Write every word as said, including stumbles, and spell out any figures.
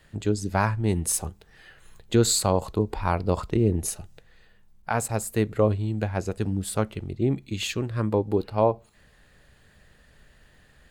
جز وهم انسان، جز ساخته و پرداخته انسان. از حضرت ابراهیم به حضرت موسی که میریم، ایشون هم با بت‌ها